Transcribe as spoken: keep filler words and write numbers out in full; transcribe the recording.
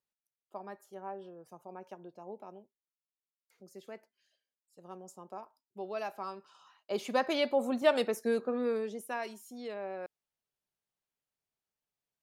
format tirage, enfin format carte de tarot, pardon. Donc c'est chouette, c'est vraiment sympa. Bon voilà, enfin, et je suis pas payée pour vous le dire, mais parce que comme euh, j'ai ça ici. Euh...